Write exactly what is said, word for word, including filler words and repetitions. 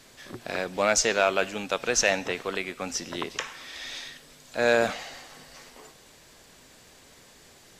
Eh, buonasera alla Giunta presente e ai colleghi consiglieri. Eh,